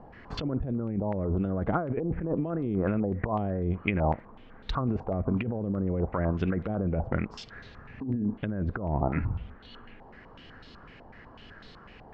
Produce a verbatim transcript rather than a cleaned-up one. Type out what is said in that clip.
someone ten million dollars and they're like, I have infinite money, and then they buy, you know, tons of stuff and give all their money away to friends and make bad investments, mm-hmm. and then it's gone.